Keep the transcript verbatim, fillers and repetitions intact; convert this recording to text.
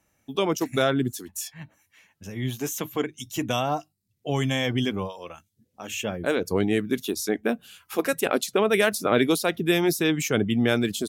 oldu ama çok değerli bir tweet. Mesela yüzde sıfır virgül iki daha oynayabilir o oran. Aşağı yukarı. Evet, oynayabilir kesinlikle. Fakat ya açıklamada gerçekten Arrigo Sacchi dememin sebebi şu, hani bilmeyenler için